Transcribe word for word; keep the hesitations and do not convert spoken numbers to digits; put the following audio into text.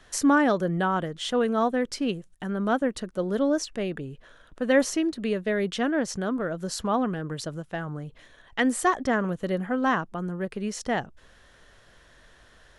smiled and nodded, showing all their teeth, and the mother took the littlest baby, for there seemed to be a very generous number of the smaller members of the family, and sat down with it in her lap on the rickety step.